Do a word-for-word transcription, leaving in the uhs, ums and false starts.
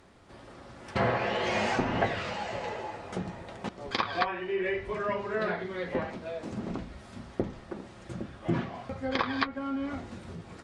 Come on, you need an eight footer over there? Yeah, give me an eight footer. Got a hammer down there?